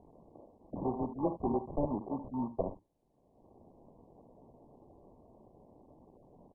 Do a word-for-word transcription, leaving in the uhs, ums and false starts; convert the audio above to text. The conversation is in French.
pour vous dire que le train ne continue pas.